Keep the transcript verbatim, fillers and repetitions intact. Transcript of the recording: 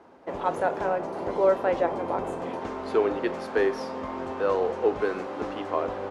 It pops out kind of like a glorified Jack in the Box. So when you get to space, they'll open the Peapod.